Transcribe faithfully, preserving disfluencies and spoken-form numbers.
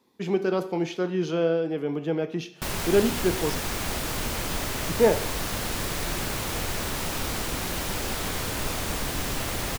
Byśmy teraz pomyśleli, że nie wiem, będziemy jakieś relikty tworzyć. Nie.